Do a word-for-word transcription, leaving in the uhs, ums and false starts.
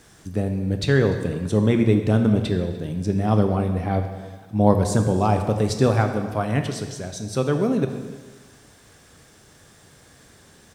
than material things, or maybe they've done the material things and now they're wanting to have more of a simple life, but they still have the financial success, and so they're willing to